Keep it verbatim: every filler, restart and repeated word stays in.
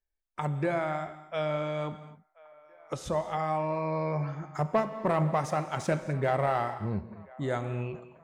ada eh, soal apa perampasan aset negara hmm. yang